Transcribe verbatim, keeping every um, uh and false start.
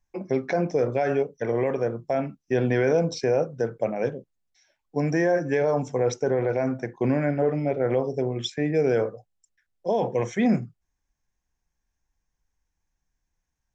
el canto del gallo, el olor del pan y el nivel de ansiedad del panadero. Un día llega un forastero elegante con un enorme reloj de bolsillo de oro. ¡Oh, por fin!